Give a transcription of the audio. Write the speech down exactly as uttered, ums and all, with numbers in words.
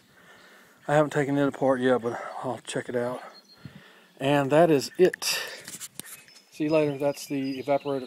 I haven't taken it apart yet, but I'll check it out. And that is it. See you later. That's the evaporator